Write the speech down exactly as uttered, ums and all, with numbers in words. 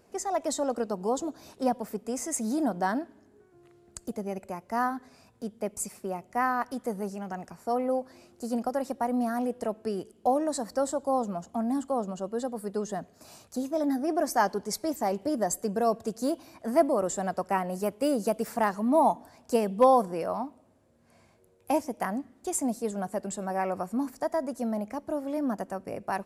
αλλά και σε ολόκληρο τον κόσμο, οι αποφοιτήσεις γίνονταν είτε διαδικτυακά, είτε ψηφιακά, είτε δεν γίνονταν καθόλου και γενικότερα είχε πάρει μια άλλη τροπή. Όλος αυτός ο κόσμος, ο νέος κόσμος, ο οποίος αποφοιτούσε και ήθελε να δει μπροστά του τη σπίθα ελπίδας, την προοπτική, δεν μπορούσε να το κάνει. Γιατί, γιατί φραγμό και εμπόδιο έθεταν και συνεχίζουν να θέτουν σε μεγάλο βαθμό αυτά τα αντικειμενικά προβλήματα τα οποία υπάρχουν